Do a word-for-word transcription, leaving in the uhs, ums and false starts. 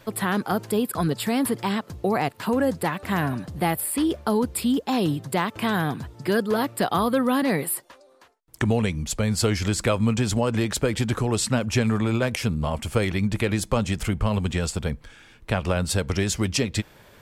Time updates on the Transit app or at coda dot com. That's C O T A dot com. Good luck to all the runners. Good morning. Spain's socialist government is widely expected to call a snap general election after failing to get its budget through Parliament yesterday. Catalan separatists rejected